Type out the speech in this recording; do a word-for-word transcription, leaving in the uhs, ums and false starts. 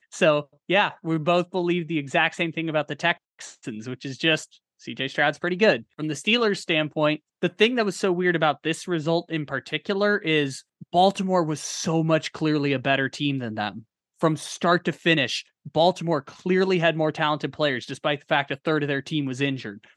So, yeah, we both believe the exact same thing about the Texans, which is just C J Stroud's pretty good. From the Steelers' standpoint, the thing that was so weird about this result in particular is Baltimore was so much clearly a better team than them. From start to finish, Baltimore clearly had more talented players, despite the fact a third of their team was injured.